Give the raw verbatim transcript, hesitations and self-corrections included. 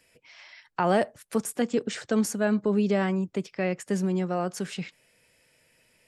Ale v podstatě už v tom svém povídání teďka, jak jste zmiňovala, co všechno